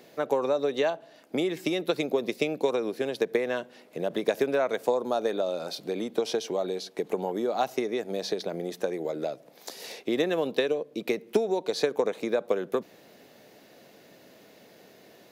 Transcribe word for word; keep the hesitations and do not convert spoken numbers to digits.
Han acordado ya mil ciento cincuenta y cinco reducciones de pena en aplicación de la reforma de los delitos sexuales que promovió hace diez meses la ministra de Igualdad, Irene Montero, y que tuvo que ser corregida por el propio